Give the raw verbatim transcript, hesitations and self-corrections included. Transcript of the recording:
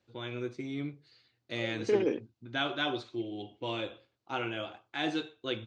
playing on the team, and so that that was cool. But I don't know, as a like